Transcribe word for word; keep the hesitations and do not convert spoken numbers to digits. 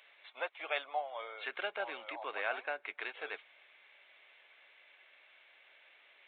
Se trata de un tipo de alga que crece de